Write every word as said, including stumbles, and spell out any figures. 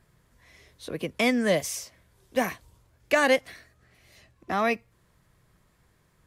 So we can end this. Ah, got it. Now I